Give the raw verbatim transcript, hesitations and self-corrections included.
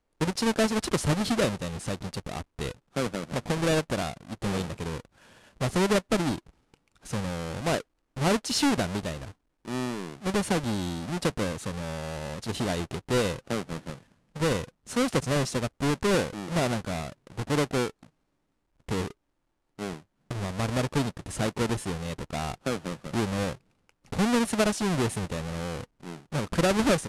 うちの会社がちょっと詐欺被害みたいに最近ちょっとあって、はいはいはい、まあ、こんぐらいだったら言ってもいいんだけど、まあ、それでやっぱり、その、まあ、マルチ集団みたいな、うん、ので詐欺にちょっと、その、ちょっと被害を受けて、はいはいはい、で、その人たち何したかっていうと、うん、まあなんか、どこどこって、うん、まあ、〇〇クリニックって最高ですよね、とか、はいはいはい、いうのを、こんなに素晴らしいんです、みたいなのを、うん、なんかクラブハウス